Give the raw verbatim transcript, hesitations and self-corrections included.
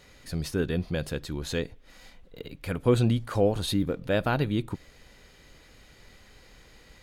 som i stedet endte med at tage til U S A. Kan du prøve sådan lige kort at sige, hvad, hvad var det, vi ikke kunne?